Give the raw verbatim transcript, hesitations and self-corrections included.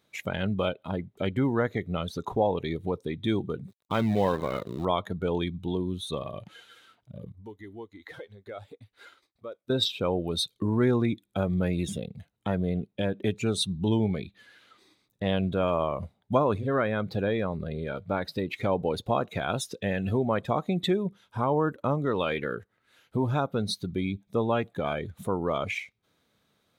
fan, but I, I do recognize the quality of what they do, but I'm more of a rockabilly, blues, uh, uh, boogie-woogie kind of guy. But this show was really amazing. I mean, it, it just blew me. And, uh, well, here I am today on the uh, Backstage Cowboys podcast, and who am I talking to? Howard Ungerleider, who happens to be the light guy for Rush.